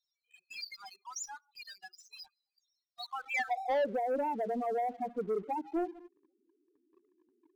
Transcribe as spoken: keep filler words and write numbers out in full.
mariposa en Andalucía. Pocos días después, Yaira, veremos de hojas y Picasso,